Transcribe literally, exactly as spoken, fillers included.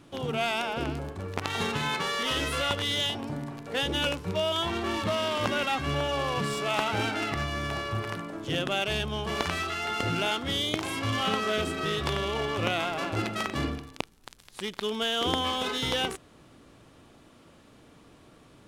Piensa bien que en el fondo de la fosa llevaremos la misma vestidura. Si tú me odias